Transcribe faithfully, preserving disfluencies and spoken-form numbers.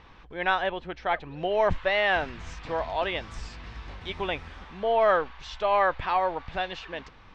we are now able to attract more fans to our audience, equaling more star power replenishment